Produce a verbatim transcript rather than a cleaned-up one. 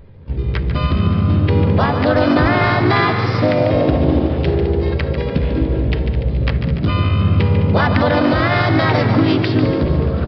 What would a man not say? What would a man not agree to?